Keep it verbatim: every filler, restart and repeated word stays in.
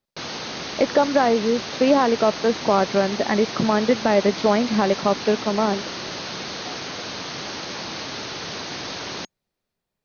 It comprises three helicopter squadrons and is commanded by the Joint Helicopter Command.